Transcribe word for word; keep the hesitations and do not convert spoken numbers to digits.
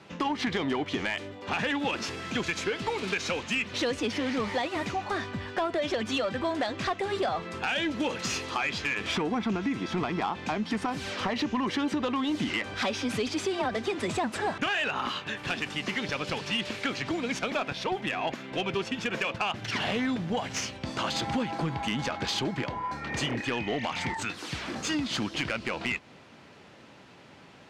都是这么有品位。iWatch 又是全功能的手机，手写输入、蓝牙通话，高端手机有的功能它都有。iWatch 还是手腕上的立体声蓝牙 M P 三， 还是不露声色的录音笔，还是随时炫耀的电子相册。对了，它是体积更小的手机，更是功能强大的手表，我们都亲切的叫它 iWatch。它是外观典雅的手表，精雕罗马数字，金属质感表面。